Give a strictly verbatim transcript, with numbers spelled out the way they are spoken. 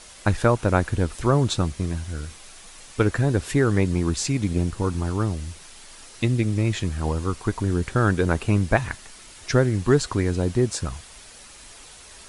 I felt that I could have thrown something at her, but a kind of fear made me recede again toward my room. Indignation, however, quickly returned, and I came back, treading briskly as I did so.